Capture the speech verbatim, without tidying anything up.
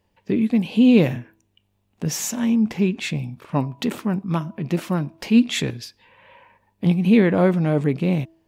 that you can hear the same teaching from different different teachers, and you can hear it over and over again.